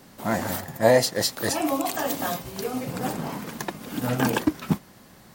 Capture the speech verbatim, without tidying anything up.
はいはい。よしよしよし。はい、桃太郎さん呼んでください。